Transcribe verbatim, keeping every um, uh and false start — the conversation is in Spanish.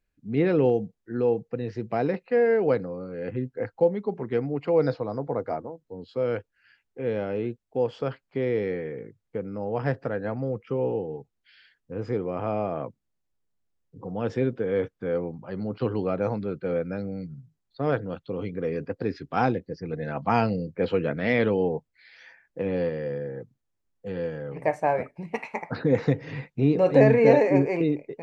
Mire, lo, lo principal es que, bueno, es, es cómico porque hay mucho venezolano por acá, ¿no? Entonces, eh, hay cosas que, que no vas a extrañar mucho, es decir, vas a, ¿cómo decirte? Este, hay muchos lugares donde te venden, ¿sabes? Nuestros ingredientes principales, que si la harina pan, queso llanero, eh, eh, Ya sabe. y, No te rías. inte- el- in- el-